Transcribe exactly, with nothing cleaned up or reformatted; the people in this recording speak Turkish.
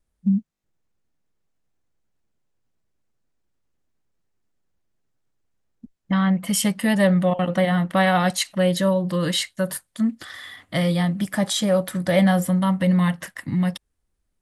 Yani teşekkür ederim bu arada, yani bayağı açıklayıcı oldu, ışıkta tuttun. Ee, yani birkaç şey oturdu en azından, benim artık